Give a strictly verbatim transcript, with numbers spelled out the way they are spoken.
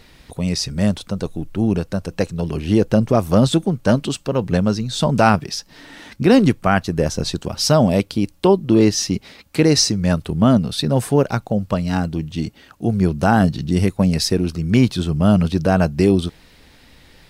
conhecimento, tanta cultura, tanta tecnologia, tanto avanço com tantos problemas insondáveis. Grande parte dessa situação é que todo esse crescimento humano, se não for acompanhado de humildade, de reconhecer os limites humanos, de dar a Deus